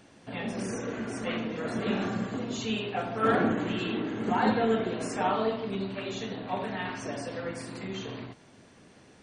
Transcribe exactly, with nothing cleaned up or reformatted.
Kansas State University. She affirmed the viability of scholarly communication and open access at her institution.